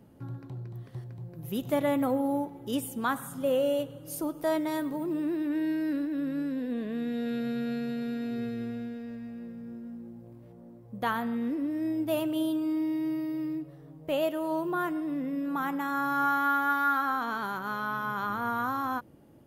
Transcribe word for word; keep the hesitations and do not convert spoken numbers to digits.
විතරන වූ ඉස්මස්ලේ සුතනබුන් දන් දෙමින් පෙරුමන් මනා